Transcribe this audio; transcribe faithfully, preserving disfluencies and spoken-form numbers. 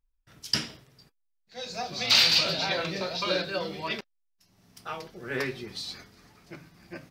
Because that means outrageous.